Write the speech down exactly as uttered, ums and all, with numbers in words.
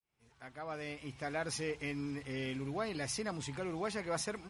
Acaba de instalarse en eh, el Uruguay, en la escena musical uruguaya, que va a ser